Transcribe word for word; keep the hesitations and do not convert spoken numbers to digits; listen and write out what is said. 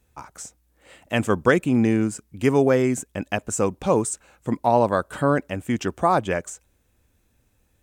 And for breaking news, giveaways, and episode posts from all of our current and future projects,